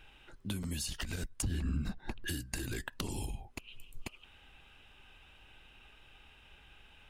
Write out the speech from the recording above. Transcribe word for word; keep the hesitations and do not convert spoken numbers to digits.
de musique latine et d'électro.